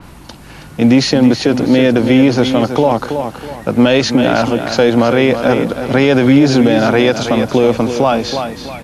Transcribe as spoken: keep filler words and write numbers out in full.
In die zin bezit het meer de wiezers van de klok. Dat meesten eigenlijk steeds maar reëerde wiezers zijn, reëerders van de kleur van het vlees.